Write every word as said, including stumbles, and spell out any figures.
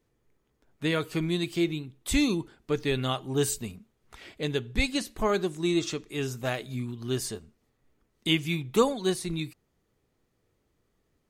They are communicating to, but they're not listening. And the biggest part of leadership is that you listen. If you don't listen, you